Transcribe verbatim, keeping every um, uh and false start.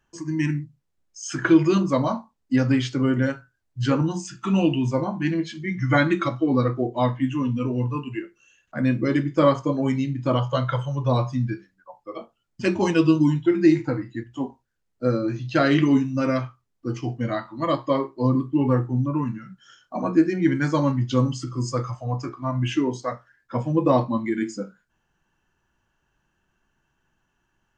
benim sıkıldığım zaman ya da işte böyle canımın sıkkın olduğu zaman benim için bir güvenli kapı olarak o R P G oyunları orada duruyor. Hani böyle bir taraftan oynayayım, bir taraftan kafamı dağıtayım dediğim bir noktada. Tek oynadığım oyun türü değil tabii ki. Çok e, hikayeli oyunlara da çok merakım var. Hatta ağırlıklı olarak onları oynuyorum. Ama dediğim gibi ne zaman bir canım sıkılsa, kafama takılan bir şey olsa, kafamı dağıtmam gerekse